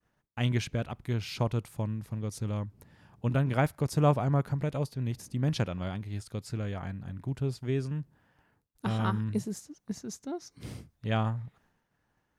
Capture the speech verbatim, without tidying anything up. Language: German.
eingesperrt, abgeschottet von, von Godzilla. Und dann greift Godzilla auf einmal komplett aus dem Nichts die Menschheit an, weil eigentlich ist Godzilla ja ein, ein gutes Wesen. Aha, ähm, ist, es, ist es das? Ja.